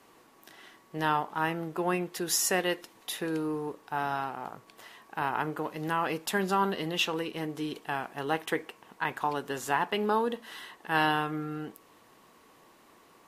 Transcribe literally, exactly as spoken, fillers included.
Now I'm going to set it to, uh, uh, I'm going, now it turns on initially in the uh, electric, I call it the zapping mode. Um,